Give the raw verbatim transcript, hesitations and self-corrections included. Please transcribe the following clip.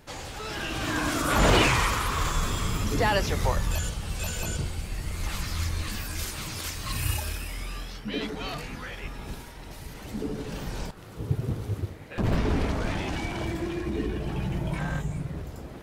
Status report. Speak up. Ready.